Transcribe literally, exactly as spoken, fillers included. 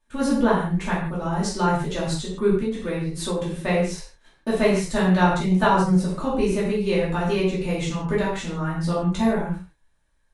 'Twas a bland, tranquilized, life-adjusted, group-integrated sort of face, the face turned out in thousands of copies every year by the educational production lines on Terra.